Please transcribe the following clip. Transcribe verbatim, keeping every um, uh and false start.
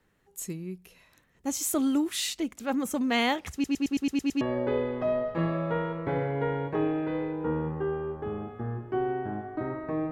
Zeug. Das ist so lustig, wenn man so merkt, wie... wie, wie, wie, wie, wie.